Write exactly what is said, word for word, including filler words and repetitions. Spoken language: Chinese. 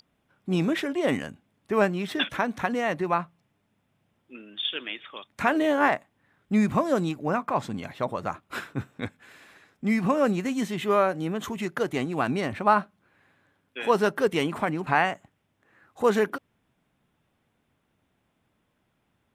你们是恋人，对吧？你是谈谈恋爱，对吧？嗯，是没错。谈恋爱，女朋友你，我要告诉你啊，小伙子，呵呵女朋友，你的意思是说你们出去各点一碗面是吧？或者各点一块牛排，或者是各。